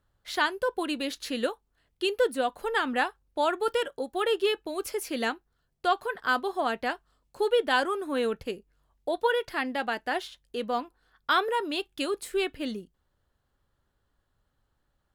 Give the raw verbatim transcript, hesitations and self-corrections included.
শান্ত পরিবেশ ছিল, কিন্তু যখন আমরা পর্বতের ওপরে গিয়ে পৌঁছেছিলাম তখন আবহাওয়াটা খুবই দারুণ হয়ে ওঠে, ওপরে ঠাণ্ডা বাতাস এবং আমরা মেঘকেও ছুঁয়ে ফেলি।